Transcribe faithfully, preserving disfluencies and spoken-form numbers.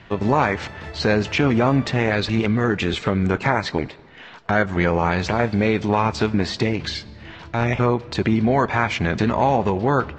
of life, says Cho Young-tae as he emerges from the casket. I've realized I've made lots of mistakes. I hope to be more passionate in all the work